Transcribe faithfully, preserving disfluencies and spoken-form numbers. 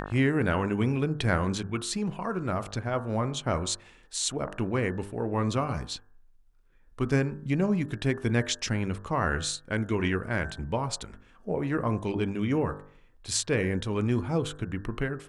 Here in our New England towns, it would seem hard enough to have one's house swept away before one's eyes. But then, you know, you could take the next train of cars and go to your aunt in Boston or your uncle in New York to stay until a new house could be prepared for